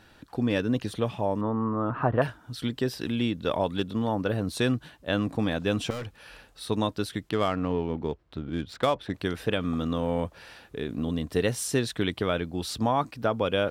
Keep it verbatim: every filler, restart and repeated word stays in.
komedien ikke skulle ha noen herre. Det skulle ikke lyde, adlyde noen andre hensyn enn komedien selv. Sånn at det skulle ikke være noe godt budskap, skulle ikke fremme noe, noen interesser, skulle ikke være god smak. Det er bare